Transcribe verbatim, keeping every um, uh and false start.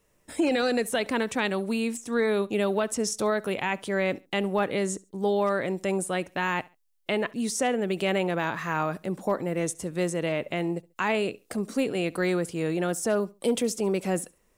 You know, and it's like kind of trying to weave through, you know, what's historically accurate and what is lore and things like that. And you said in the beginning about how important it is to visit it. And I completely agree with you. You know, it's so interesting because